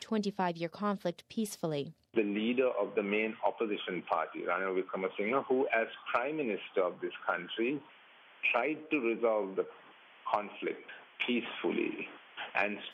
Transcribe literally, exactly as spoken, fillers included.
twenty-five-year conflict peacefully. The leader of the main opposition party, Ranil Wickremesinghe, who as Prime Minister of this country tried to resolve the conflict peacefully and